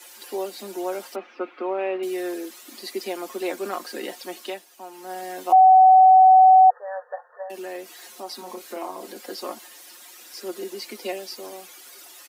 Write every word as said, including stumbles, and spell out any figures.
två som går oftast, så då är det ju diskutera med kollegorna också jättemycket om eh, vad eller vad som har gått bra och lite så. Så det diskuteras och